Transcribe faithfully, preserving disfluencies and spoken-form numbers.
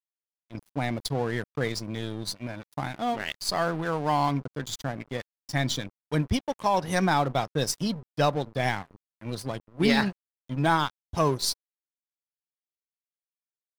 inflammatory or crazy news, and then it's fine. Oh, right. Sorry, we were wrong, but they're just trying to get attention. When people called him out about this, he doubled down and was like, we yeah. do not post